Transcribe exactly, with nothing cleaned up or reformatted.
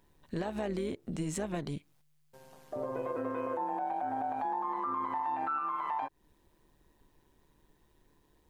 La vallée des avalés.